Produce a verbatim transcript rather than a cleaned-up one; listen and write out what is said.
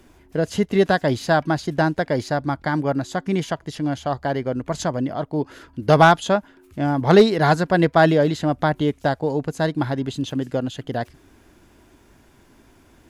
र क्षेत्रीयताका हिसाबमा सिद्धान्तका हिसाबमा काम गर्न सकिने शक्तिसँग सहकार्य गर्नुपर्छ भन्ने अर्को दबाब छ। भलै राजपा नेपालले अहिलेसम्म पार्टी एकताको औपचारिक महाधिवेशन समेत गर्न सकिराख्यो।